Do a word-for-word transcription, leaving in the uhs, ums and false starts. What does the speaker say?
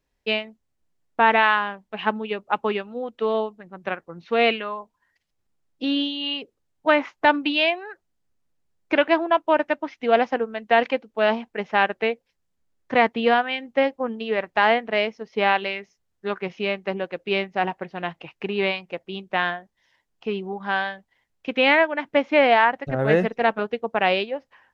Bien, para pues, amuyo- apoyo mutuo, encontrar consuelo. Y pues también creo que es un aporte positivo a la salud mental que tú puedas expresarte creativamente con libertad en redes sociales, lo que sientes, lo que piensas, las personas que escriben, que pintan, que dibujan, que tienen alguna especie de arte que puede ¿Sabes? ser terapéutico para ellos.